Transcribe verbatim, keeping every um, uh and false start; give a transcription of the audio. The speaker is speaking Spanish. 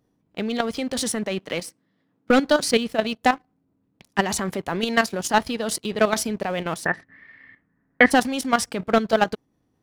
en mil novecientos sesenta y tres. Pronto se hizo adicta a las anfetaminas, los ácidos y drogas intravenosas, esas mismas que pronto la